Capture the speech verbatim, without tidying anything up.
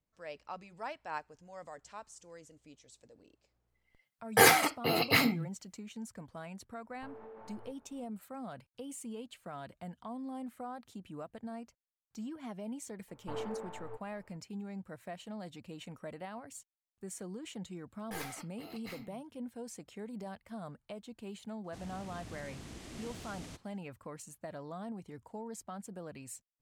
break, I'll be right back with more of our top stories and features for the week. Are you responsible for your institution's compliance program? Do A T M fraud, A C H fraud, and online fraud keep you up at night? Do you have any certifications which require continuing professional education credit hours? The solution to your problems may be the bank info security dot com educational webinar library. You'll find plenty of courses that align with your core responsibilities.